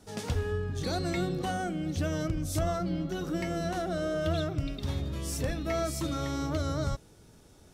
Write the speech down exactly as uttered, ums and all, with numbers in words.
Canımdan can sandığım sevdasına